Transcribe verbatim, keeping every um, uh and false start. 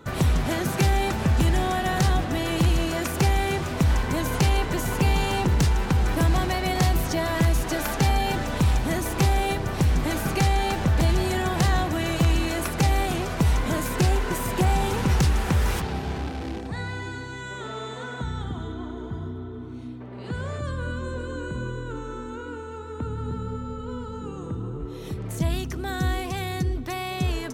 Escape, you know what to help me. Escape, escape, escape. Come on, baby, let's just escape. Escape, escape. Baby, you know how we escape. Escape, escape. Take my hand, babe.